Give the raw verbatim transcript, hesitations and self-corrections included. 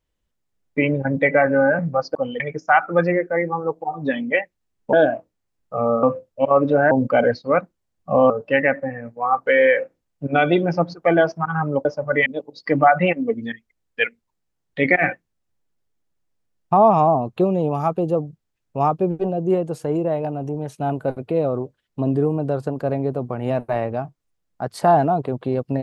तीन घंटे का जो है बस कर लेंगे कि सात बजे के करीब हम लोग पहुंच जाएंगे। है, और और जो है ओमकारेश्वर, और क्या कहते हैं वहाँ पे नदी में सबसे पहले स्नान हम लोग का सफर यानी उसके बाद ही हम लोग जाएंगे फिर। ठीक है। हाँ हाँ, क्यों नहीं, वहां पे जब वहां पे भी नदी है तो सही रहेगा, नदी में स्नान करके और मंदिरों में दर्शन करेंगे तो बढ़िया रहेगा। अच्छा है ना, क्योंकि अपने